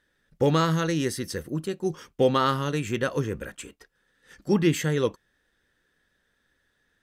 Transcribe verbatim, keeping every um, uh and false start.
Pomáhali jesice v útěku, pomáhali Žida ožebračit. Kudy Šajlo